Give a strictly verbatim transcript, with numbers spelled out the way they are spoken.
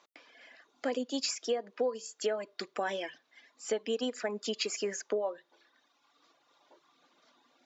Политический отбор сделать тупая. Забери фантических сбор.